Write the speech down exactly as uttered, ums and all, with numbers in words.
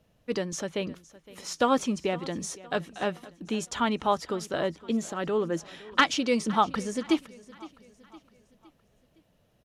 evidence, I think, starting to be evidence of, of these tiny particles that are inside all of us actually doing some harm, because there's a difference.